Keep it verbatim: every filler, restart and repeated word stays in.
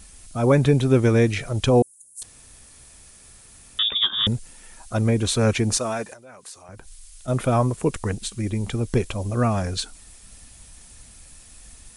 I went into the village and told and made a search inside and outside, and found the footprints leading to the pit on the rise.